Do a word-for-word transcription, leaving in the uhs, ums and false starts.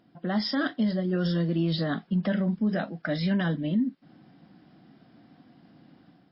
La plaça és de llosa grisa, interrompuda ocasionalment